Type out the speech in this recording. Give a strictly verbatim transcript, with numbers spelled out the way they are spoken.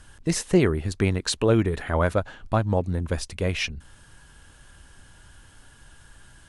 This theory has been exploded, however, by modern investigation.